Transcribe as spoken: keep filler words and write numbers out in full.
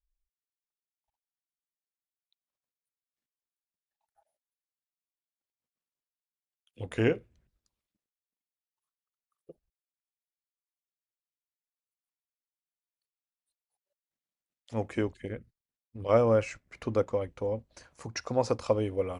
Ok. Ok, ok. Ouais, ouais, je suis plutôt d'accord avec toi. Faut que tu commences à travailler, voilà.